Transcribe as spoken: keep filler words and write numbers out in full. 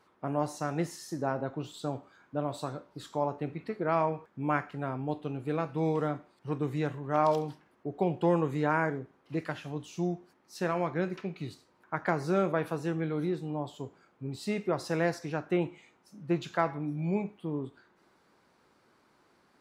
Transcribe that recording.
a nossa necessidade da construção da nossa escola a tempo integral, máquina motorniveladora, rodovia rural, o contorno viário de Caxambu do Sul, será uma grande conquista. A Casan vai fazer melhorias no nosso município, a Celesc já tem dedicado muito